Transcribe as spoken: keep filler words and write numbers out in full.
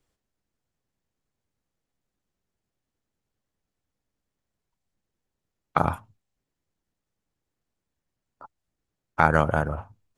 À, à rồi, à rồi.